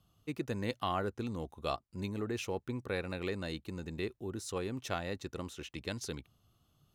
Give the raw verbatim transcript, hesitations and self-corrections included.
ലേക്ക് തന്നെ ആഴത്തിൽ നോക്കുക, നിങ്ങളുടെ ഷോപ്പിംഗ് പ്രേരണകളെ നയിക്കുന്നതിന്റെ ഒരു സ്വയം ഛായാചിത്രം സൃഷ്ടിക്കാൻ ശ്രമിക്കുക.